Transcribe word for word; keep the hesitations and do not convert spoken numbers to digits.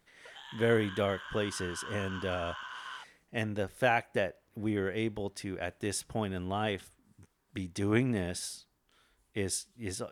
very dark places. And uh, and the fact that we are able to, at this point in life, be doing this is is